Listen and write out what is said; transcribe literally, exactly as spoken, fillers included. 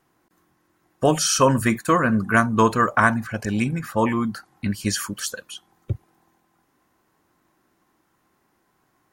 Paul's son Victor and granddaughter Annie Fratellini followed in his footsteps.